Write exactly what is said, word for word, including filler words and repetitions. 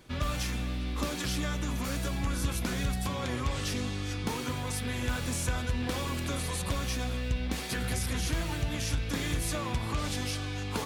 Ночі, хочеш я дивитиму завжди в твої очі. Будемо сміятися, немов хтось заскоче. Тільки скажи мені, що ти цього хочеш.